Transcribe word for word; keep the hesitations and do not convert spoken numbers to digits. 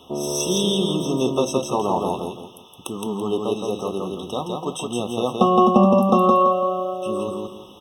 Si vous n'aimez pas cette corde d'ordre, que vous ne voulez pas vous accorder le guitare, vous continuez à faire. Puis vous